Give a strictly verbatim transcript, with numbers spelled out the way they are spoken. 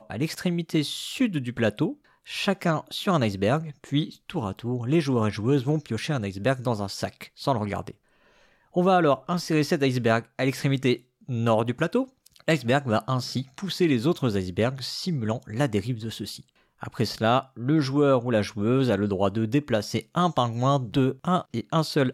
à l'extrémité sud du plateau, chacun sur un iceberg, puis tour à tour, les joueurs et joueuses vont piocher un iceberg dans un sac, sans le regarder. On va alors insérer cet iceberg à l'extrémité nord du plateau. L'iceberg va ainsi pousser les autres icebergs, simulant la dérive de ceux-ci. Après cela, le joueur ou la joueuse a le droit de déplacer un pingouin de un et un seul